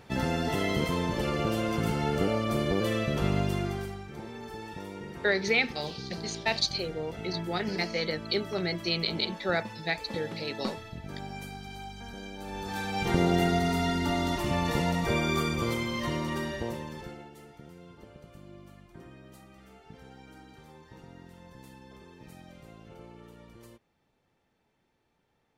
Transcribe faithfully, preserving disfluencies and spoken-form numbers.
For example, a dispatch table is one method of implementing an interrupt vector table.